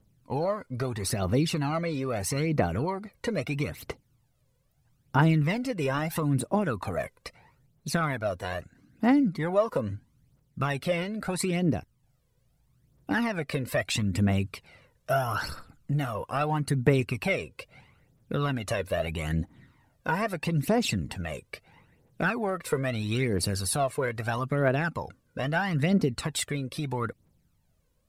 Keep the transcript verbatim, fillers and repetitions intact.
Or go to salvation army u s a dot org to make a gift. I invented the iPhone's autocorrect. Sorry about that. And you're welcome. By Ken Cosienda. I have a confection to make. Ugh, no, I want to bake a cake. Let me type that again. I have a confession to make. I worked for many years as a software developer at Apple, and I invented touchscreen keyboard